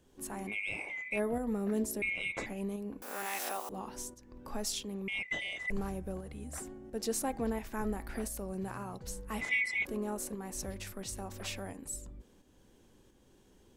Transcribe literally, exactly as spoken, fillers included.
Sayonara. There were moments during training when I felt lost, questioning my abilities. But just like when I found that crystal in the Alps, I found something else in my search for self-assurance.